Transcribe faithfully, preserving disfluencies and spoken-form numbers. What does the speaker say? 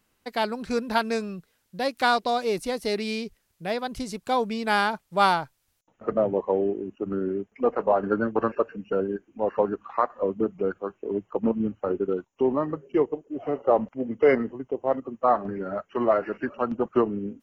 การลงทุนท่านหนึ่งได้กล่าวต่อเอเชียเสรีในวันที่สิบเก้ามีนาว่าขณะว่าเขาเสนอรัฐบาลก็ยังบ่ทันตัดสินใจว่าเขาจะคัดเอาแบบใดเขาจะกำหนดเงื่อนไขใดตัวนั้นมันเกี่ยวกับอุตสาหกรรมปรุงแต่งผลิตภัณฑ์ต่างๆนี่ฮะส่วนหลายก็ติดพันกับเครื่อง